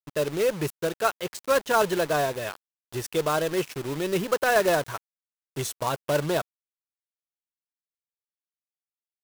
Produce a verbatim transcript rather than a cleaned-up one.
Counter में बिस्तर का एक्स्ट्रा चार्ज लगाया गया, जिसके बारे में शुरू में नहीं बताया गया था। इस बात पर मैं